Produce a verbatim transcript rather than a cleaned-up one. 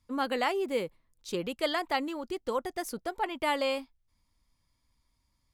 மகளா இது, செடிக்கெல்லாம் தண்ணி ஊத்தி தோட்டத்த சுத்தம் பண்ணிட்டாளே.